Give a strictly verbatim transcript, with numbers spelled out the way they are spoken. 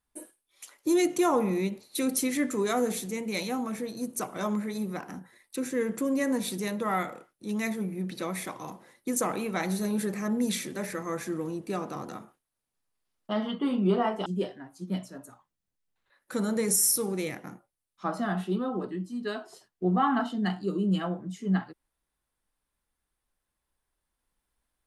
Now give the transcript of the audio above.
因为钓鱼就其实主要的时间点，要么是一早，要么是一晚，就是中间的时间段儿应该是鱼比较少，一早一晚就相当于是它觅食的时候是容易钓到的，但是对鱼来讲，几点呢？几点算早？可能得四五点啊。好像是，因为我就记得我忘了是哪有一年我们去哪个